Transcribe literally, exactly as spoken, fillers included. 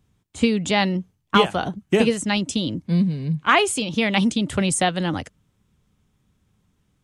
to Gen Alpha yeah. Yeah. because it's nineteen. Mm-hmm. I see it here nineteen twenty-seven. I'm like,